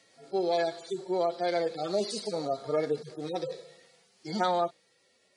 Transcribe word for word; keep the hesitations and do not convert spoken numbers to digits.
法は約束を与えられたあの子孫が来られる時まで、違反は